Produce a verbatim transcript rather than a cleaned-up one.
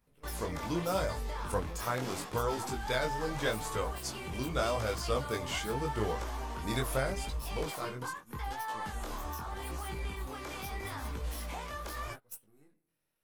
From Blue Nile, from timeless pearls to dazzling gemstones, Blue Nile has something she'll adore. Need it fast? Most items...